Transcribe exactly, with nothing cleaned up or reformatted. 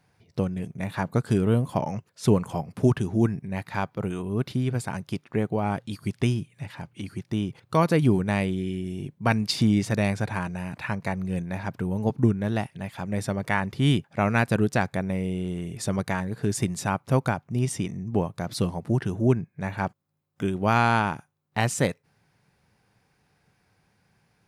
ตัวหนึ่งนะครับก็คือเรื่องของส่วนของผู้ถือหุ้นนะครับหรือที่ภาษาอังกฤษเรียกว่า equity นะครับ equity ก็จะอยู่ในบัญชีแสดงสถานะทางการเงินนะครับหรือว่างบดุลนั่นแหละนะครับในสมการที่เราน่าจะรู้จักกันในสมการก็คือสินทรัพย์เท่ากับหนี้สินบวกกับส่วนของผู้ถือหุ้นนะครับหรือว่า asset